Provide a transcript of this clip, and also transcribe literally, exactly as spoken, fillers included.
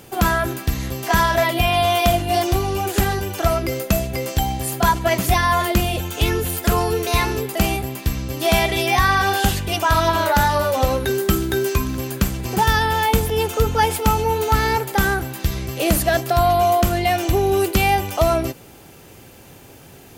Королеве нужен трон. С папой взяли инструменты, деревяшки, поролон. Празднику к восьмому марта изготовлен будет он.